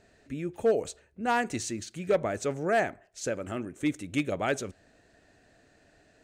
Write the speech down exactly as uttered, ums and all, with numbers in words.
C P U cores, ninety-six gigabytes of RAM, seven hundred fifty gigabytes of